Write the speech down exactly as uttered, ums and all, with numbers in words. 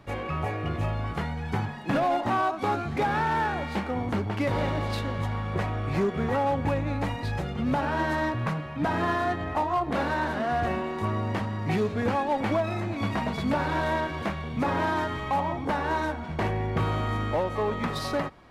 No other guy's gonna get you. You'll be always mine, mine, all mine. You'll be always mine, mine, all mine. Although you say